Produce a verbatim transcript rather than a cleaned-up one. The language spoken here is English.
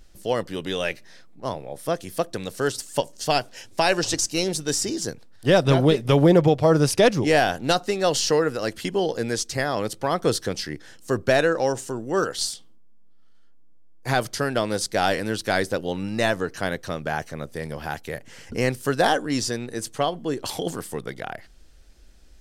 foreign people be like, oh, well, fuck, he fucked him the first f- five, five or six games of the season. Yeah, the wi- the winnable part of the schedule. Yeah, nothing else short of that. Like, people in this town, it's Broncos country, for better or for worse, have turned on this guy, and there's guys that will never kind of come back on Nathaniel Hackett. And for that reason, it's probably over for the guy.